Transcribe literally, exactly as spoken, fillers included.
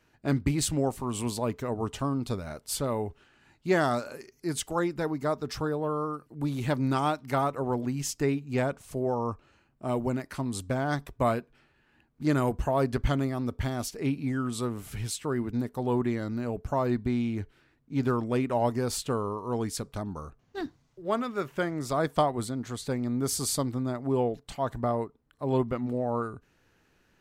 And Beast Morphers was like a return to that. So yeah, it's great that we got the trailer. We have not got a release date yet for uh, when it comes back, but you know, probably depending on the past eight years of history with Nickelodeon, it'll probably be either late August or early September. Hmm. One of the things I thought was interesting, and this is something that we'll talk about a little bit more